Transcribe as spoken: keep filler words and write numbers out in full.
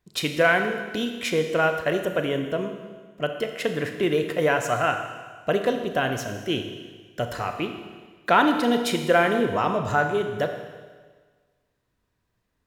छिद्राणि T क्षेत्रात् हरितपर्यन्तं प्रत्यक्षदृष्टिरेखया सह परिकल्पितानि सन्ति, तथापि कानिचन छिद्राणि वामभागे दक्